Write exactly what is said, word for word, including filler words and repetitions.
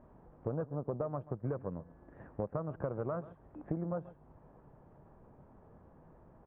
Τον έχουμε κοντά μας στο τηλέφωνο. Ο Θάνος Καρβελάς, φίλοι μας,